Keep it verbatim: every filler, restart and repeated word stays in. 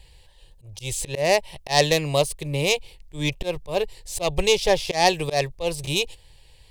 जिसलै Elon Musk ने Twitter पर सभनें शा शैल डेवलपर्स गी